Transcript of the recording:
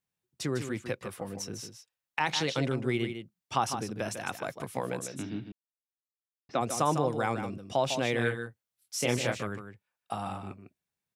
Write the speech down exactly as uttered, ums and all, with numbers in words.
two or three Pitt performances. Actually, Actually underrated, underrated, possibly the best, best Affleck, Affleck performance. performance. Mm-hmm. The ensemble, ensemble around them, Paul Schneider, Sam Shepard, um,